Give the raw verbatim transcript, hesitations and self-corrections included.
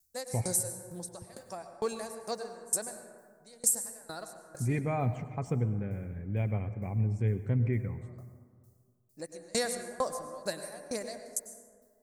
صح. مستحقه كل هذا القدر من الزمن؟ دي لسه حاجه نعرفها دي عارفين. بقى تشوف حسب ال- اللعبة هتبقى عاملة ازاي وكام جيجا اصلا. لكن هي في الوضع في الوضع الحالي هي لعبه